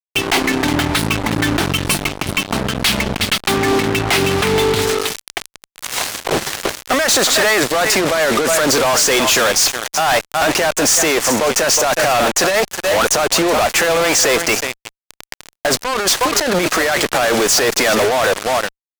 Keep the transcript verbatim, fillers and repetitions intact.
Our message today is brought to you by our good friends at Allstate Insurance. Hi, I'm Captain Steve from boat test dot com, and today I want to talk to you about trailering safety. As boaters, we tend to be preoccupied with safety on the water.